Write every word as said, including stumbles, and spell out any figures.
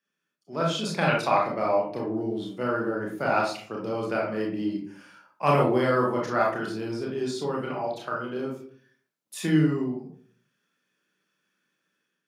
Let's just kind of talk about the rules very, very fast for those that may be unaware of what Drafters is. It is sort of an alternative to